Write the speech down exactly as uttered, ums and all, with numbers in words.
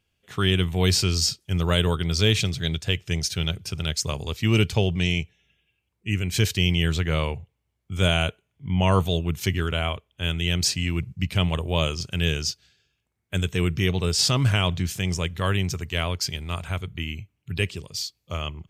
creative voices in the right organizations are going to take things to a, to the next level. If you would have told me even fifteen years ago that Marvel would figure it out and the M C U would become what it was and is, and that they would be able to somehow do things like Guardians of the Galaxy and not have it be ridiculous, um,